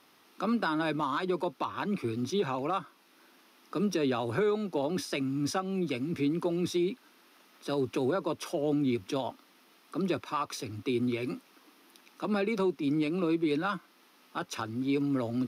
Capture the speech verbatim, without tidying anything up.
咁但係買咗個版權之後啦，咁就由香港盛生影片公司就做一個創業作，咁就拍成電影。咁喺呢套電影裏邊啦，阿陳彥龍